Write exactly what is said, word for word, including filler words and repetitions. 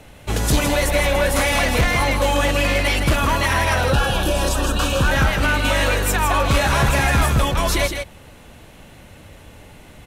twenty West gang was hanging. I'm going in, they coming out. I got a lot of cash with a big out. Oh yeah, I got a stupid chick.